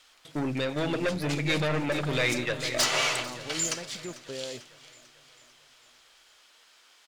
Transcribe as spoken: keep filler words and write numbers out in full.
School में वो मतलब जिंदगी भर मतलब भुलाई नहीं जाती है। हाँ वही है ना कि जो